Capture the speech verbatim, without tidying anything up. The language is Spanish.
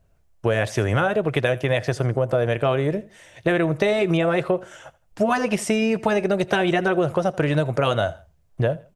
Puede haber sido mi madre, porque también tiene acceso a mi cuenta de Mercado Libre. Le pregunté y mi mamá dijo, puede que sí, puede que no, que estaba mirando algunas cosas, pero yo no he comprado nada. ¿Ya?